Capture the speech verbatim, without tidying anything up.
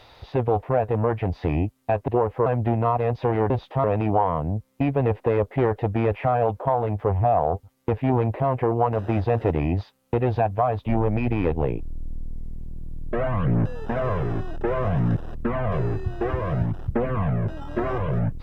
Civil threat emergency, at the door for I'm do not answer your disturb anyone, even if they appear to be a child calling for help. If you encounter one of these entities, it is advised you immediately run, run, run, run, run, run, run.